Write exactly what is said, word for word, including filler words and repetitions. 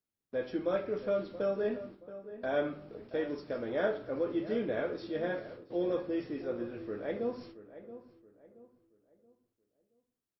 Now, two microphones built in, um, cables coming out, and what you do now is you have all of these, these are the different angles.